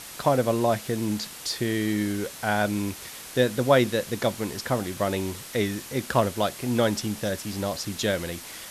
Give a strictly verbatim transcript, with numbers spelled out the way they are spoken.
kind of are likened to um, the the way that the government is currently running is, is kind of like nineteen thirties Nazi Germany.